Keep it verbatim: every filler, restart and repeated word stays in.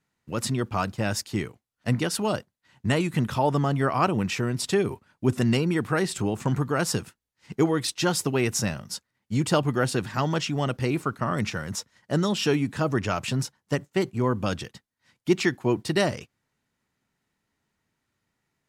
what's in your podcast queue. And guess what? Now you can call them on your auto insurance too with the Name Your Price tool from Progressive. It works just the way it sounds. You tell Progressive how much you want to pay for car insurance, and they'll show you coverage options that fit your budget. Get your quote today.